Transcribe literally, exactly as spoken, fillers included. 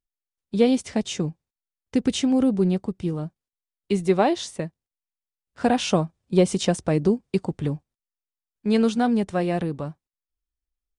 Я есть хочу. Ты почему рыбу не купила? Издеваешься? Хорошо, я сейчас пойду и куплю. Не нужна мне твоя рыба.